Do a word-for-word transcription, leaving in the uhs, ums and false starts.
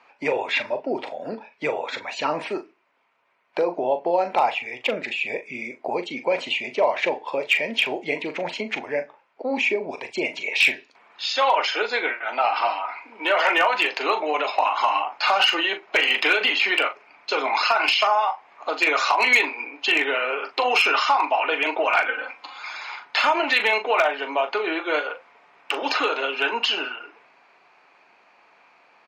有什么不同，有什么相似？德国波恩大学政治学与国际关系学教授和全球研究中心主任辜学武的见解是：肖驰这个人呢、啊，哈，你要是了解德国的话，哈，他属于北德地区的这种汉莎和这个航运，这个都是汉堡那边过来的人。他们这边过来的人吧，都有一个独特的人质